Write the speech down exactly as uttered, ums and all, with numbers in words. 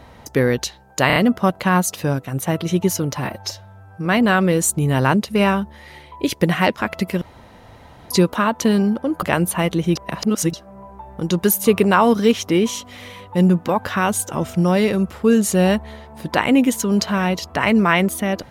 Spirit, deinem Podcast für ganzheitliche Gesundheit. Mein Name ist Nina Landwehr, ich bin Heilpraktikerin, Osteopathin und ganzheitliche Diagnostik. Und du bist hier genau richtig, wenn du Bock hast auf neue Impulse für deine Gesundheit, dein Mindset